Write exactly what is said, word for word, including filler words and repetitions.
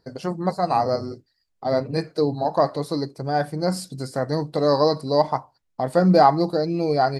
بشوف مثلا على ال... على النت ومواقع التواصل الاجتماعي في ناس بتستخدمه بطريقة غلط، اللي هو ح- حرفيا بيعاملوه كأنه يعني